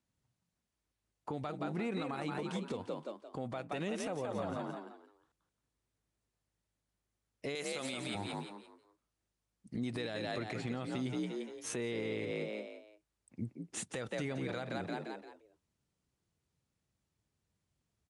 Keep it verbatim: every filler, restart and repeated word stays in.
Como para cubrir nomás ahí poquito. Como para tener sabor nomás. Eso mismo. Literal, porque si no, sí, se te hostiga muy rápido.